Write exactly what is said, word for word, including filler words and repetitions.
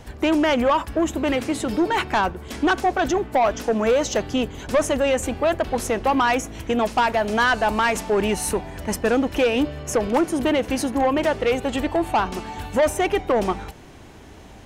tem o melhor custo-benefício do mercado. Na compra de um pote como este aqui, você ganha cinquenta por cento a mais e não paga nada a mais por isso. Tá esperando o quê, hein? São muitos benefícios do ômega três da Divicon Pharma. Você que toma